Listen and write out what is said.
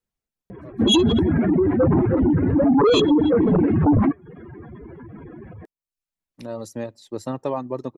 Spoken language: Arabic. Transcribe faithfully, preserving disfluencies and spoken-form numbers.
لا ما سمعتش، بس انا طبعا برضه